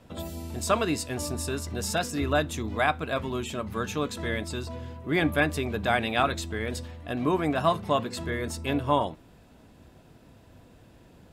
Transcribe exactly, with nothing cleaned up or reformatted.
In some of these instances, necessity led to rapid evolution of virtual experiences, reinventing the dining out experience and moving the health club experience in-home.